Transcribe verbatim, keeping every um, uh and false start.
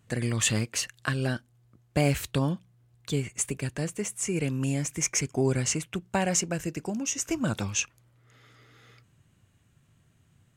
τρελό σεξ, αλλά πέφτω και στην κατάσταση της ηρεμίας, της ξεκούρασης, του παρασυμπαθητικού μου συστήματος.